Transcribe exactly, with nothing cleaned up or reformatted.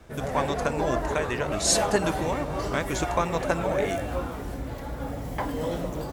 De programme d'entraînement auprès déjà de certaines de coureurs, hein, que ce programme d'entraînement est